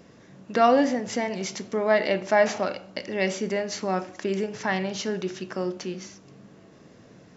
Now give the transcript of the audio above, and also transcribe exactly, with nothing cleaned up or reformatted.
dollars and cent is to provide advice for residents who are facing financial difficulties